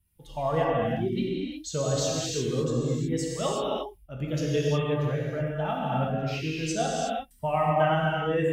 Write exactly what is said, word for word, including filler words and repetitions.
Altari immediately, so I switched to Rose immediately as well, uh, because I didn't want to get Direct Breath down. Now I'm going to shoot this up, farm down with